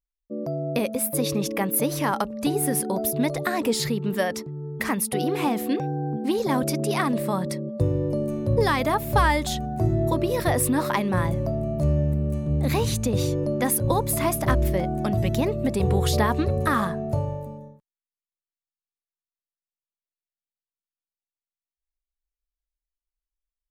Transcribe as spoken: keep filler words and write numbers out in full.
Er ist sich nicht ganz sicher, ob dieses Obst mit A geschrieben wird. Kannst du ihm helfen? Wie lautet die Antwort? Leider falsch. Probiere es noch einmal. Richtig, das Obst heißt Apfel und beginnt mit dem Buchstaben A.